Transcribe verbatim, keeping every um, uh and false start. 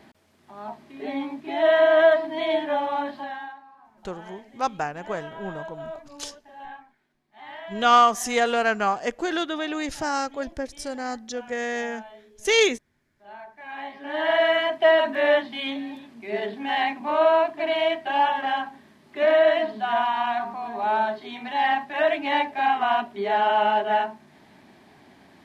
Va bene, quello, uno comunque. No, sì, allora no. È quello dove lui fa quel personaggio che... Sì!